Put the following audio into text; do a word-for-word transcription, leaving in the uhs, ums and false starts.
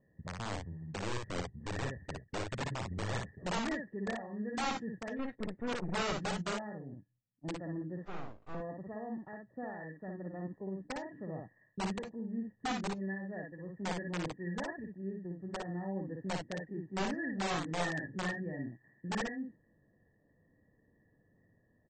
Да, он вернулся из поездки по Белорусу, он там написал. А по словам отца Александра Донского-старшего, где полдесяти дней назад его сын вернулся из Африки, ездил туда на отдых на такси с семьей, с сыновьями, с границей.